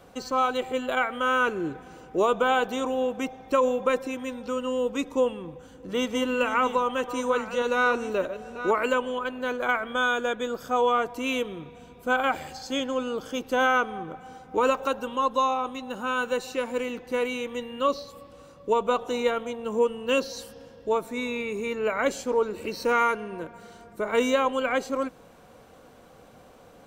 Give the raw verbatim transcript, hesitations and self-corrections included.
صالح الأعمال وبادروا بالتوبة من ذنوبكم لذي العظمة والجلال، واعلموا أن الأعمال بالخواتيم فأحسنوا الختام. ولقد مضى من هذا الشهر الكريم النصف وبقي منه النصف وفيه العشر الحسان، فأيام العشر